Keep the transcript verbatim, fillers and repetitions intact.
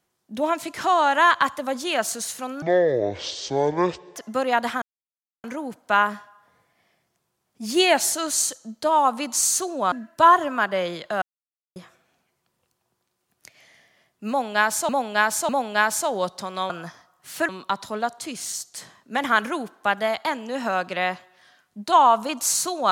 Då han fick höra att det var Jesus från Nasaret började han ropa: Jesus, Davids son, barma dig över mig. Många sa, många sa, många sa åt honom för att hålla tyst, men han ropade ännu högre: Davids son,